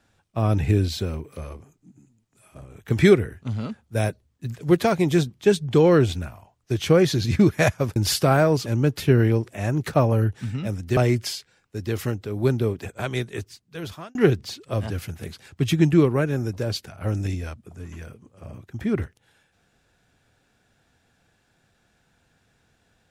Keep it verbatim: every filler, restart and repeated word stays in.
on his uh, uh, uh, computer mm-hmm. that we're talking just, just doors now. The choices you have in styles and material and color mm-hmm. and the lights, the different uh, window. I mean, it's there's hundreds of yeah. different things, but you can do it right in the desktop or in the uh, the uh, uh, computer.